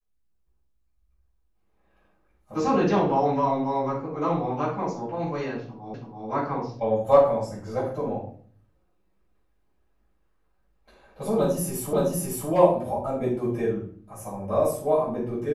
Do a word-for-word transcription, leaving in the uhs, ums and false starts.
De toute façon, on a dit on va, on va, on va en vacances. Là, on va en vacances, on va pas en voyage, on va en, on va en vacances. En vacances, exactement. De toute façon, on a dit c'est soit, on a dit c'est soit on prend un bed d'hôtel à Saranda, soit un bed d'hôtel